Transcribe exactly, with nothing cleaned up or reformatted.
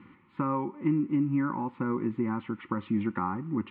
So in, in here also is the AstroExpress user guide, which